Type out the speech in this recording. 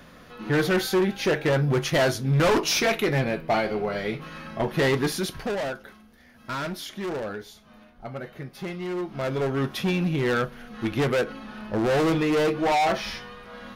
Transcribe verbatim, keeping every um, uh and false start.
Here's our city chicken, which has no chicken in it, by the way. Okay, this is pork on skewers. I'm going to continue my little routine here. We give it a roll in the egg wash.